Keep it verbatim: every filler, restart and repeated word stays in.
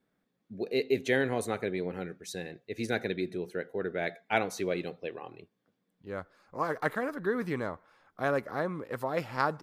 if Jaren Hall's not going to be one hundred percent, if he's not going to be a dual threat quarterback, I don't see why you don't play Romney. Yeah. Well, I, I kind of agree with you now. I like, I'm, if I had,